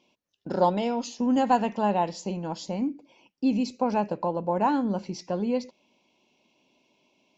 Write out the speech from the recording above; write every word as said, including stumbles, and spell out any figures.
Romeo Osuna va declarar-se innocent i disposat a col·laborar amb la fiscalia estatal.